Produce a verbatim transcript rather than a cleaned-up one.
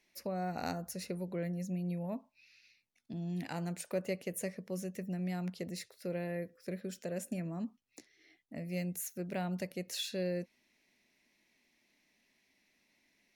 a co się w ogóle nie zmieniło. A na przykład jakie cechy pozytywne miałam kiedyś, które, których już teraz nie mam. Więc wybrałam takie trzy